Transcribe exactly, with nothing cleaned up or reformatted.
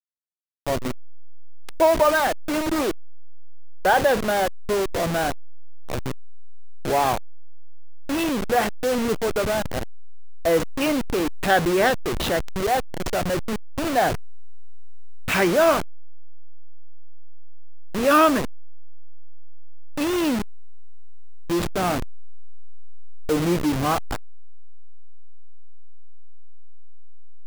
تو با من امروز بعد از من تو با من. واو، این لحظه خداوند از این که طبیعت شخصیت مسیح این است، حیات قیامت. این دوستان امیدی ما